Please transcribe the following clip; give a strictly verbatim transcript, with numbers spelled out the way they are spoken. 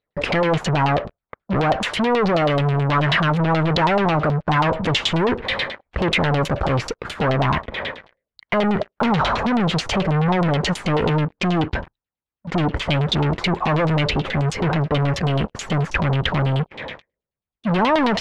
careless about what feels it and you want to have more of a dialogue about the shoot, Patreon is the place for that. And oh, let me just take a moment to say a deep, deep thank you to all of my patrons who have been with me since twenty twenty. Y'all have